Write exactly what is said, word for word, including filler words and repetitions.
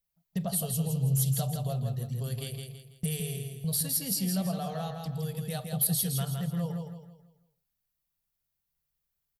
¿Te pasó eso con música puntualmente? Tipo de que te, no sé si decir la palabra, tipo de que te obsesionaste, pero